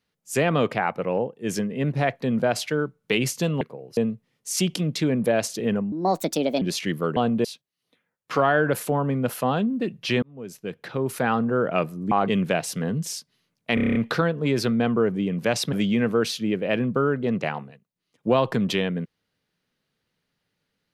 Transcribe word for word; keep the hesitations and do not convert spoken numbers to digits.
Zamo Capital is an impact investor based in locals and seeking to invest in a multitude of industry verticals. Prior to forming the fund, Jim was the co-founder of Log Investments and currently is a member of the investment of the University of Edinburgh Endowment. Welcome, Jim. And